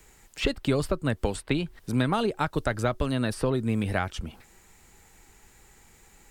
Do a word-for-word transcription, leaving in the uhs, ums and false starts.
Všetky ostatné posty sme mali ako tak zaplnené solidnými hráčmi.